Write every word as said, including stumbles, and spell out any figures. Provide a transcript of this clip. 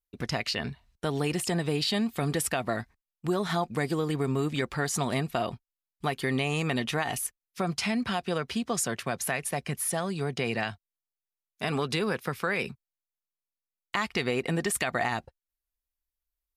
protection. The latest innovation from Discover. We'll help regularly remove your personal info, like your name and address, from ten popular people search websites that could sell your data. And we'll do it for free. Activate in the Discover app.